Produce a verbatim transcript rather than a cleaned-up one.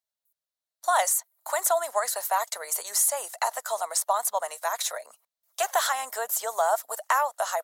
Plus, Quince only works with factories that use safe, ethical, and responsible manufacturing. Get the high-end goods you'll love without the high